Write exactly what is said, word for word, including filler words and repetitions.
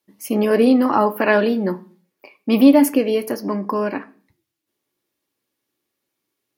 Sinjorino aŭ fraŭlino, mi vidas ke vi estas bonkora.